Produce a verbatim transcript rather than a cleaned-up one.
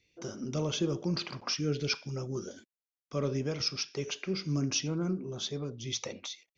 La data de la seva construcció és desconeguda, però diversos textos mencionen la seva existència.